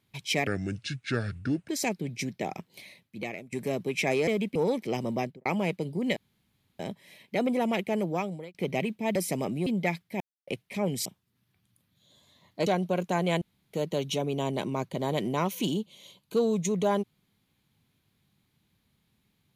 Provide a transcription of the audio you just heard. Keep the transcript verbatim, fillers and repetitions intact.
acara mencecah dua puluh satu juta. P D R M juga percaya D P O telah membantu ramai pengguna dan menyelamatkan wang mereka daripada sama memindahkan akaun. Dan Pertanian Keterjaminan Makanan Nafi kewujudan